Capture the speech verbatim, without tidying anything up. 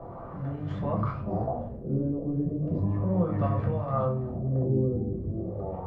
Bonsoir. Euh, alors j'avais une question euh, par rapport à, au,